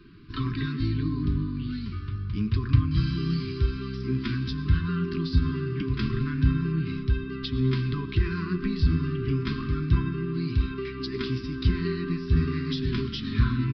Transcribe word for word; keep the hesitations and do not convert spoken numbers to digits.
Corre di lui, intorno a noi, infrange un altro sogno intorno a noi, c'è un mondo che ha bisogno intorno a noi, c'è chi si chiede se c'è l'oceano.